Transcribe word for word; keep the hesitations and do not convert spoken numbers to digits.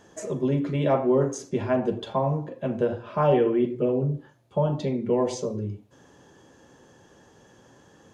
Obliquely upwards behind the tongue and the hyoid bone, pointing dorsally.